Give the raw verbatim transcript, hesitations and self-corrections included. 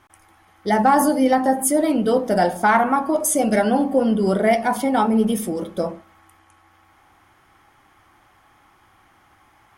La vasodilatazione indotta dal farmaco sembra non condurre a fenomeni di furto.